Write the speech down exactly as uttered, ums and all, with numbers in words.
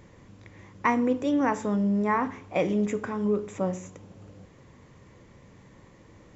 I'm meeting Lasonya at Lim Chu Kang Road first